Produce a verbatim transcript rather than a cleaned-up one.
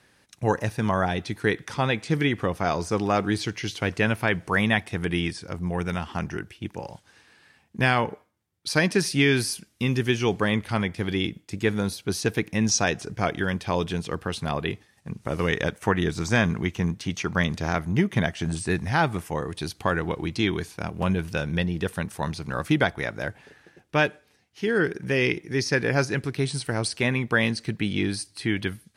or fMRI, to create connectivity profiles that allowed researchers to identify brain activities of more than one hundred people. Now, scientists use individual brain connectivity to give them specific insights about your intelligence or personality. And by the way, at forty Years of Zen, we can teach your brain to have new connections it didn't have before, which is part of what we do with uh, one of the many different forms of neurofeedback we have there. But here they they said it has implications for how scanning brains could be used to de-